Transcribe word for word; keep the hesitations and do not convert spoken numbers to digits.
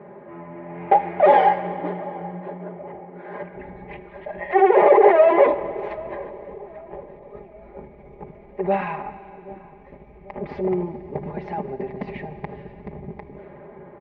Diba, gusto mong buhay sa modernization?